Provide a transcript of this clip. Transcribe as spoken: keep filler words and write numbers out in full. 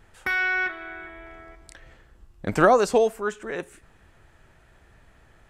And throughout this whole first riff,